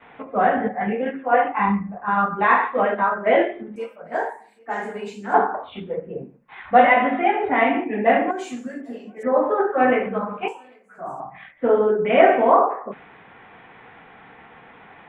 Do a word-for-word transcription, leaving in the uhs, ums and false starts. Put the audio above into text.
soil, the alluvial soil and uh, black soil are well suited for the cultivation of sugarcane. But at the same time, remember, sugarcane is also a soil exhausting crop. So therefore,